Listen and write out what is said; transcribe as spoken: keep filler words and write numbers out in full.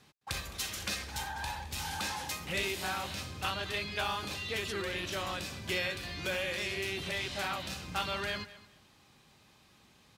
Hey pal, I'm a ding dong, get your ridge on, get laid. Hey pal, I'm a rim.